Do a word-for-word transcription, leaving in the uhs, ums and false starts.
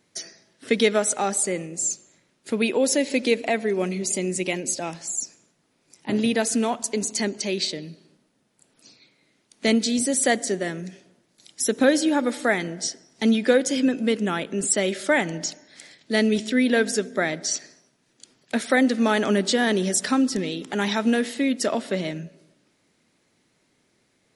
Forgive us our sins, for we also forgive everyone who sins against us. And lead us not into temptation." Then Jesus said to them, "Suppose you have a friend, and you go to him at midnight and say, 'Friend, lend me three loaves of bread. A friend of mine on a journey has come to me, and I have no food to offer him.'